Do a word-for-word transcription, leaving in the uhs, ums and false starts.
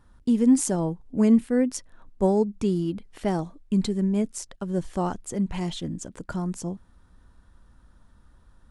Even so, Winford's bold deed fell into the midst of the thoughts and passions of the council.